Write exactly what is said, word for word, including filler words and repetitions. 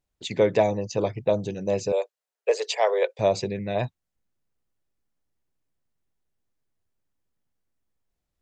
you go down into like a dungeon and there's a there's a chariot person in there.